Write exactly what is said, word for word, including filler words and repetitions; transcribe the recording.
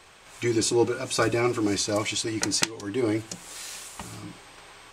do this a little bit upside down for myself just so you can see what we're doing. Um,